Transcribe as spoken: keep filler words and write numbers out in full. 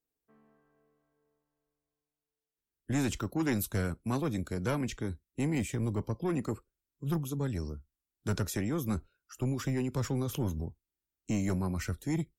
Лизочка Кудринская, молоденькая дамочка, имеющая много поклонников, вдруг заболела. Да так серьезно, что муж ее не пошел на службу. И ее мамаша в Тверь